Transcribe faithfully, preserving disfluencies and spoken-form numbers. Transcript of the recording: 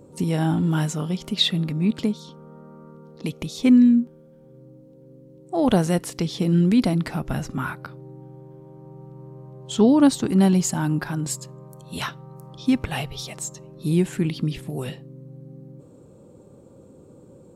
dir mal so richtig schön gemütlich. Leg dich hin oder setz dich hin, wie dein Körper es mag. So, dass du innerlich sagen kannst, ja, hier bleibe ich jetzt, hier fühle ich mich wohl.